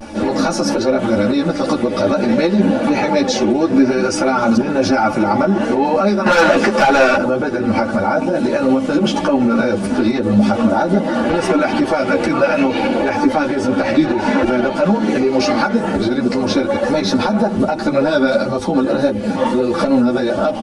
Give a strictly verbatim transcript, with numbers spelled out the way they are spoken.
متخصص في الجرائم الإرهابية مثل قطب القضاء المالي لحماية الشهود بإسراع النجاعة في العمل، وأيضا أكدت على مبادئ المحاكمة العادلة لأنه ما تنجمش تقوم في غياب المحاكمة العادلة. بالنسبة للاحتفاظ أكدنا أنه الاحتفاظ لازم تحديده في هذا القانون اللي مش محدد، جريمة المشاركة ماهيش محدد. أكثر من هذا مفهوم الإرهاب للقانون هذا